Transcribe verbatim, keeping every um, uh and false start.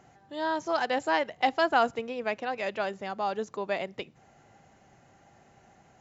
ya so that's why at first I was thinking if I cannot get a job in Singapore I'll just go back and take